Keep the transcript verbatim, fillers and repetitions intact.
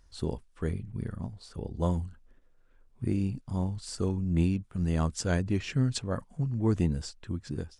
so afraid we are all so alone. We all so need from the outside the assurance of our own worthiness to exist.